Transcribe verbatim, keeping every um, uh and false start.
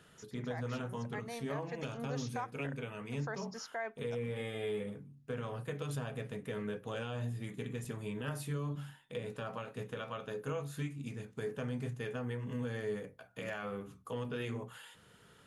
Estoy pensando en la construcción acá de un centro de entrenamiento, eh, pero más que todo, o sea, que, te- que donde pueda existir que sea un gimnasio, eh, está la par- que esté la parte de CrossFit y después también que esté también, un, eh, eh, a- ¿cómo te digo?